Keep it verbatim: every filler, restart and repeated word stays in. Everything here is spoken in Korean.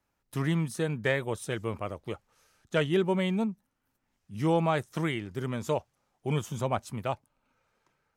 Dreams and Daggers 앨범을 받았고요. 자, 이 앨범에 있는 You're My Thrill 들으면서 오늘 순서 마칩니다.